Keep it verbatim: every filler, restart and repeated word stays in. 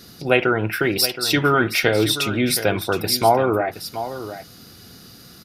later increased, Later Subaru increased, chose Subaru to use chose them for the smaller wreck.